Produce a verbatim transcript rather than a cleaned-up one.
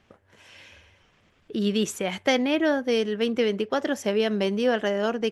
Y dice, hasta enero del veinte veinticuatro se habían vendido alrededor de